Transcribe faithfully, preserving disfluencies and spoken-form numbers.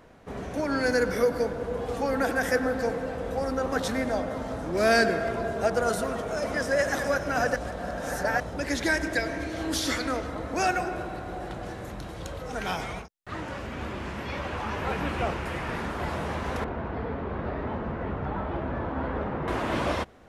قولوا لنا نربحوكم، قولوا نحن خير منكم، قولوا لنا الماتش لينا، والو. هاد راه زوج الجزائر اخواتنا، هذا ما كاش كاع هذيك تاع وشحنا والو. انا معاه.